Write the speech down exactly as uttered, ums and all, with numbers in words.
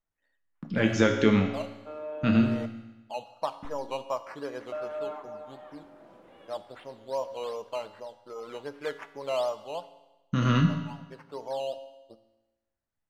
Exactement. Hein. Mhm. Et en partie, en grande partie, les réseaux sociaux sont beaucoup. J'ai l'impression de voir, euh, par exemple, le réflexe qu'on a à avoir dans Mhm. un restaurant